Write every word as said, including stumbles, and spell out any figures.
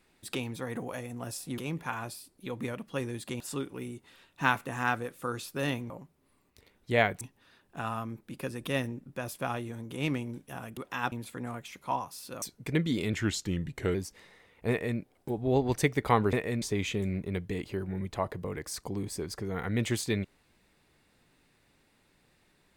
games right away. Unless you Game Pass, you'll be able to play those games. Absolutely have to have it first thing. Yeah. Um, because again, best value in gaming, uh, games for no extra cost. So it's going to be interesting because, and, and we'll we'll take the conversation in a bit here when we talk about exclusives, because I'm interested in